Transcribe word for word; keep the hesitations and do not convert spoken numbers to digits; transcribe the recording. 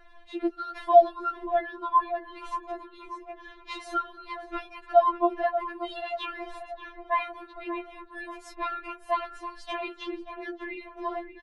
Strange and